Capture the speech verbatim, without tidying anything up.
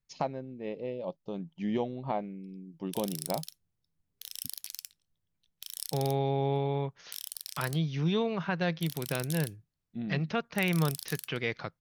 사는 데에 어떤 유용한 물건인가? 어, 아니, 유용하다기보다는 음, 엔터테인먼트 쪽에